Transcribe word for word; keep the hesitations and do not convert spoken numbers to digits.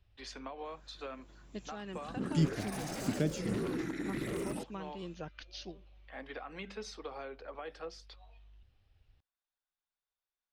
Diese Mauer zu seinem Mit seinem Treffer die, die macht Hoffmann den Sack zu. Entweder anmietest oder halt erweiterst.